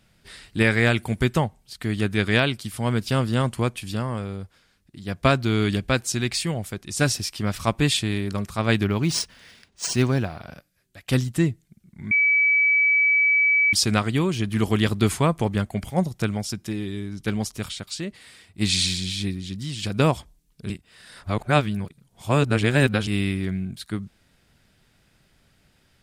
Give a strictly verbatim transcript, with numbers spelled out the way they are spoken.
les réals compétents. Parce qu'il y a des réals qui font « Ah mais tiens, viens, toi, tu viens... Euh... » Il n'y a pas de, il y a pas de sélection en fait. Et ça, c'est ce qui m'a frappé chez, dans le travail de Loris, c'est ouais la, la qualité. Le scénario, j'ai dû le relire deux fois pour bien comprendre, tellement c'était, tellement c'était recherché. Et j'ai, j'ai dit, j'adore. Et parce que